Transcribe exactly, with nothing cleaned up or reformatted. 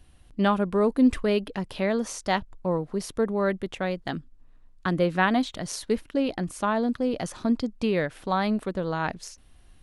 Not a broken twig, a careless step, or a whispered word betrayed them, and they vanished as swiftly and silently as hunted deer flying for their lives.